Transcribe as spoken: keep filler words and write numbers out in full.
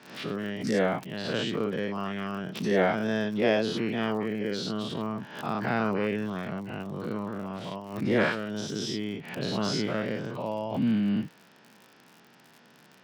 for me. Yeah. Yeah, there's a deadline on it. Yeah. And then, yeah, this week now we're going to get some song. I'm kind of waiting, like, I'm kind of looking over my phone. Yeah. And this is the, I just want to start getting the call. Mm.